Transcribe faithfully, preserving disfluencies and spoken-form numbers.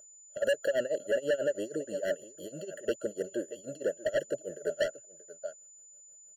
அதற்கான இணையான வேறொரு யானை எங்கே கிடைக்கும் என்று இந்திரன் பார்த்துக் கொண்டிருந்தான் கொண்டிருந்தான்